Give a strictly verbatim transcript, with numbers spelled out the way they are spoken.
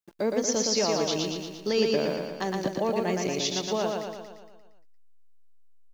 urban sociology, labor, and the organization of work.